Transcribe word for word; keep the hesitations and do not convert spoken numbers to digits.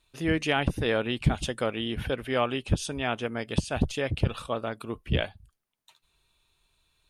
Defnyddiwyd iaith theori categori i ffurfioli cysyniadau megis setiau, cylchoedd a grwpiau.